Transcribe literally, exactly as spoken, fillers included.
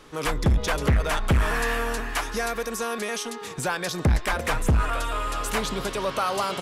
Нужен ключ от города. Я в этом замешан, замешан как картан. Слышь, не хотела таланта.